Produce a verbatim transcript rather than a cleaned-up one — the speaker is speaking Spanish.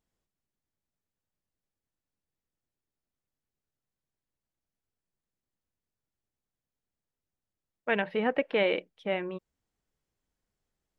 Bueno, fíjate que, que mi,